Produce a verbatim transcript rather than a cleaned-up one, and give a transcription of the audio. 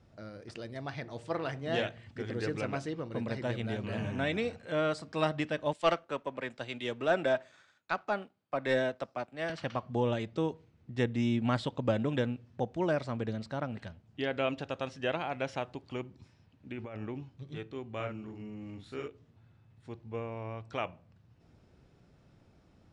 uh, istilahnya mah handover lahnya ya, diterusin sama si pemerintah, pemerintah Hindia, Hindia Belanda. Belanda. Nah ini uh, setelah di take over ke pemerintah Hindia Belanda, kapan pada tepatnya sepak bola itu jadi masuk ke Bandung dan populer sampai dengan sekarang nih Kang? Ya dalam catatan sejarah ada satu klub di Bandung mm-hmm. yaitu Bandungse Football Club.